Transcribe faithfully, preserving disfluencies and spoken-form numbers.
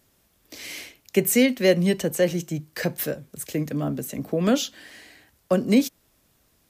Gezählt werden hier tatsächlich die Köpfe. Das klingt immer ein bisschen komisch. Und nicht